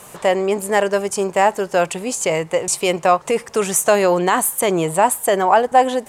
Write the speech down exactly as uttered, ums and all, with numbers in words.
Ten Międzynarodowy Dzień Teatru to oczywiście święto tych, którzy stoją na scenie, za sceną, ale także